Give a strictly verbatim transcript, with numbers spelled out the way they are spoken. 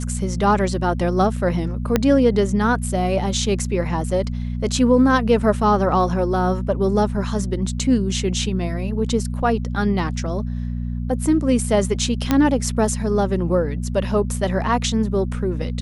asks his daughters about their love for him, Cordelia does not say, as Shakespeare has it, that she will not give her father all her love, but will love her husband too should she marry, which is quite unnatural, but simply says that she cannot express her love in words, but hopes that her actions will prove it.